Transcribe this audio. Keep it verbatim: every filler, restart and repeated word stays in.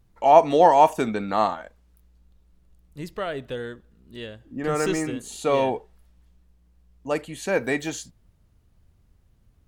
more often than not. He's probably third. Yeah. You know Consistent. what I mean? So, yeah. like you said, they just